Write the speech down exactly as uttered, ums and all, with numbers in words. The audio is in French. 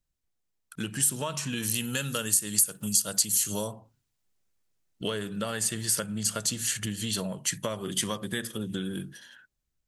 Le plus souvent, tu le vis même dans les services administratifs, tu vois. Ouais, dans les services administratifs, tu le vis, genre, tu parles, tu vas peut-être de